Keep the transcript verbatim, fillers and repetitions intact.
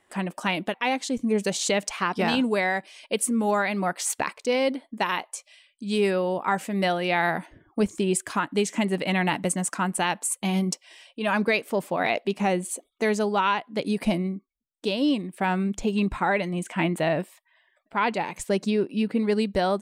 kind of client. But I actually think there's a shift happening yeah. where it's more and more expected that you are familiar with these con- these kinds of internet business concepts. And, you know, I'm grateful for it because there's a lot that you can gain from taking part in these kinds of projects. Like you, you can really build